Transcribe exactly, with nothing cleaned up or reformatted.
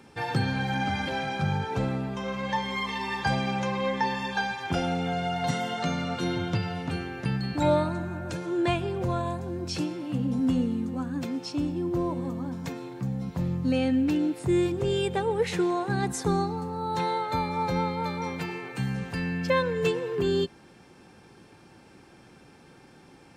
我没忘记你忘记我，连名字你都说错，证明你